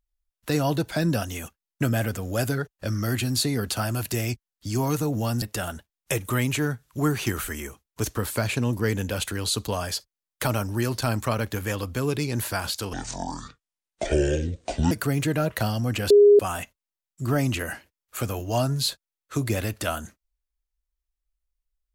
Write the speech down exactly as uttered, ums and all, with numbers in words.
They all depend on you. No matter the weather, emergency, or time of day, you're the one that done. At Grainger, we're here for you with professional-grade industrial supplies. Count on real-time product availability and fast delivery. Call at Grainger dot com or just by. Grainger, for the ones who get it done.